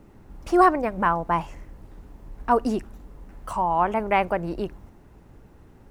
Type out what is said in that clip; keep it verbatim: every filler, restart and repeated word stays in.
พี่ว่ามันยังเบาไปเอาอีกขอแรงๆกว่านี้อีก